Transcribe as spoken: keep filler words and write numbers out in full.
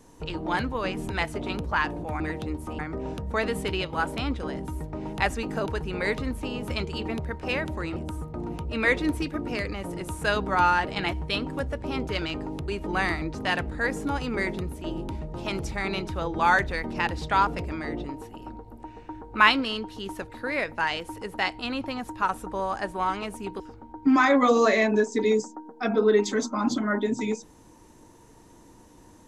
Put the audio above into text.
a one-voice messaging platform emergency for the City of Los Angeles as we cope with emergencies and even prepare for emergencies. Emergency preparedness is so broad, and I think with the pandemic, we've learned that a personal emergency can turn into a larger catastrophic emergency. My main piece of career advice is that anything is possible as long as you believe. My role in the city's ability to respond to emergencies